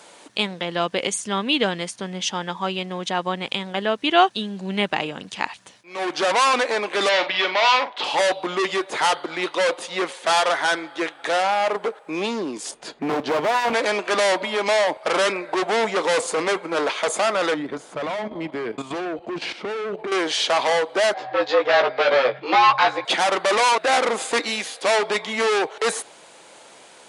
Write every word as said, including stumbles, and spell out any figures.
انقلاب اسلامی دانست و نشانه‌های نوجوان انقلابی را اینگونه بیان کرد: نوجوان انقلابی ما تابلوی تبلیغاتی فرهنگ غرب نیست. نوجوان انقلابی ما رنگ و بوی قاسم ابن الحسن علیه السلام میده، ذوق و شوق شهادت به جگر بره. ما از کربلا درس ایستادگی و